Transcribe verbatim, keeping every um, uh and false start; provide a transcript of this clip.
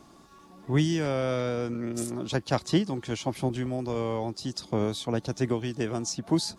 Oui, euh, Jacques Cartier, donc champion du monde en titre sur la catégorie des vingt-six pouces.